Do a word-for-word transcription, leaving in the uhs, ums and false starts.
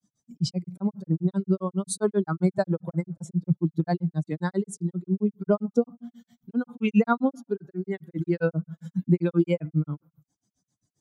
y ya que estamos terminando no solo la meta de los cuarenta centros culturales nacionales, sino que muy pronto no nos jubilamos, pero termina el periodo de gobierno.